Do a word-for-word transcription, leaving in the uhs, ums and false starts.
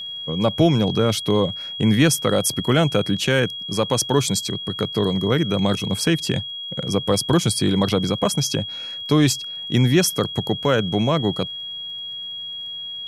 напомнил, да, что инвестора от спекулянта отличает запас прочности, вот про который он говорит, да, margin of safety, запас прочности или маржа безопасности. То есть инвестор покупает бумагу,